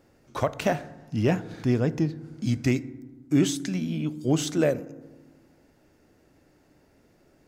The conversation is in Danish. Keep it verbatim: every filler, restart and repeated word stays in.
Kotka? Ja, det er rigtigt. I det østlige Rusland